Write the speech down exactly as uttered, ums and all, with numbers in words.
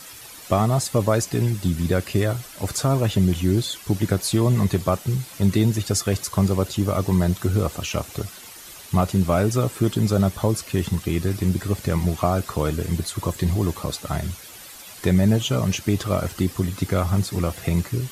Barnas verweist in Die Wiederkehr auf zahlreiche Milieus, Publikationen und Debatten, in denen sich das rechtskonservative Argument Gehör verschaffte. Martin Walser führt in seiner Paulskirchenrede den Begriff der Moralkeule in Bezug auf den Holocaust ein. Der Manager und spätere AfD-Politiker Hans-Olaf Henkel